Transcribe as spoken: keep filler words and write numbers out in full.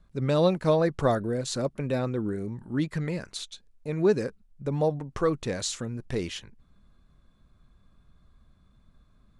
The melancholy progress up and down the room recommenced, and with it the mumbled protests from the patient.